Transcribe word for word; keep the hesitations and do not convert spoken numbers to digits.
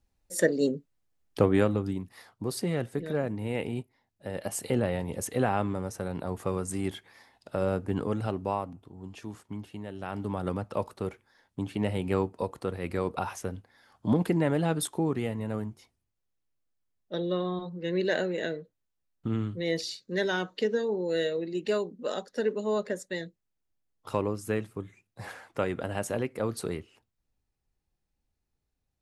سليم. طب يلا بينا. بص، هي الفكرة يلا. ان هي ايه، آه، اسئلة يعني اسئلة عامة مثلا او فوازير. آه، بنقولها لبعض ونشوف مين فينا اللي عنده معلومات اكتر، مين فينا هيجاوب اكتر هيجاوب احسن. وممكن نعملها بسكور يعني انا وانتي. الله، جميلة قوي قوي. امم ماشي، نلعب كده و... واللي يجاوب أكتر يبقى هو كسبان. خلاص زي الفل. طيب انا هسألك اول سؤال.